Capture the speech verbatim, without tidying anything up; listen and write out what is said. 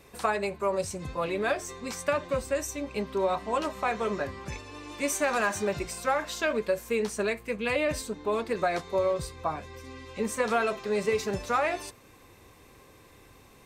Finding promising polymers, we start processing into a hollow fiber membrane. These have an asymmetric structure with a thin selective layer supported by a porous part. In several optimization trials,